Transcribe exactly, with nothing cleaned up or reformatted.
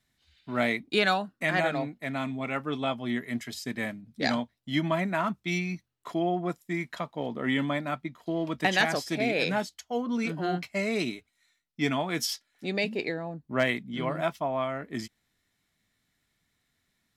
Right. You know, and I don't on, know. And on whatever level you're interested in, yeah. you know, you might not be cool with the cuckold, or you might not be cool with the and chastity. That's okay. And that's totally mm-hmm. okay. You know, it's... You make it your own. Right. Your mm-hmm. F L R is...